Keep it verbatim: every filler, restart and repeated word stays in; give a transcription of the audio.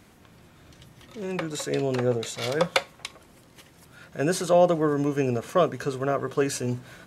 And do the same on the other side. And this is all that we're removing in the front because we're not replacing